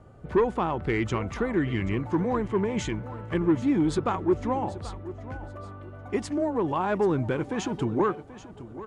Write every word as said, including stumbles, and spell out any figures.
Profile page on Trader Union for more information and reviews about withdrawals. It's more reliable and beneficial to work